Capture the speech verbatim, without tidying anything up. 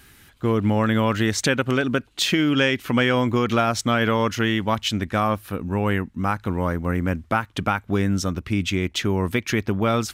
Good morning, Audrey. I stayed up a little bit too late for my own good last night, Audrey, watching the golf at Rory McIlroy, where he made back-to-back wins on the P G A Tour. Victory at the Wells